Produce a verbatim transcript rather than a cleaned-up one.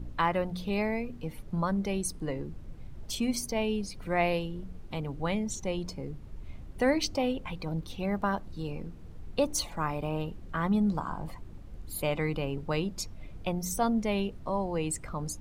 I don't care if Monday's blue, Tuesday's gray, and Wednesday too. Thursday, I don't care about you. It's Friday, I'm in love. Saturday, wait, and Sunday always comes